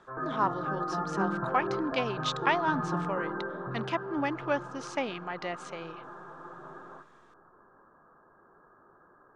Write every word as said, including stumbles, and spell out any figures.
Havel holds himself quite engaged, I'll answer for it, and Captain Wentworth the same, I dare say.